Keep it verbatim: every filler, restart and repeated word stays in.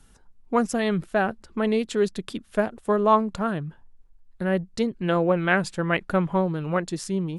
Once I am fat, my nature is to keep fat for a long time, and I didn't know when master might come home and want to see me.